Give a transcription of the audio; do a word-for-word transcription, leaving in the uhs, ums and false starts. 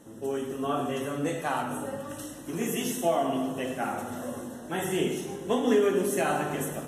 oito, nove, dez é um decágono. E não existe fórmula de decágono. Mas veja, vamos ler o enunciado da questão.